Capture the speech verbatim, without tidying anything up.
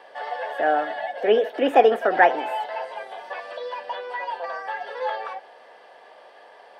So, three, three settings for brightness.